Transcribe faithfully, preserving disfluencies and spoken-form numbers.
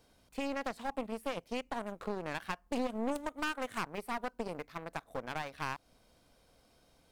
ที่น่าจะชอบเป็นพิเศษที่ตอนกลางคืนนะคะเตียงนุ่มมากๆเลยค่ะไม่ทราบว่าเตียงเนี่ยทำมาจากขนอะไรคะ